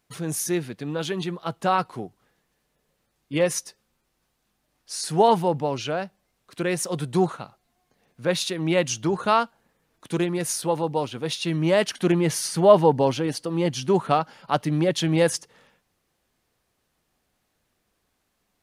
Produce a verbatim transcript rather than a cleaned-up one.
ofensywy, tym narzędziem ataku jest Słowo Boże, które jest od Ducha. Weźcie miecz Ducha, którym jest Słowo Boże. Weźcie miecz, którym jest Słowo Boże. Jest to miecz Ducha, a tym mieczem jest